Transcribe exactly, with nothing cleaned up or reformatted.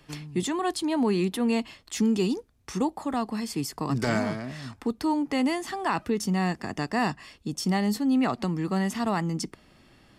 음. 요즘으로 치면 뭐 일종의 중개인? 브로커라고 할 수 있을 것 같아요. 네. 보통 때는 상가 앞을 지나가다가 이 지나는 손님이 어떤 물건을 사러 왔는지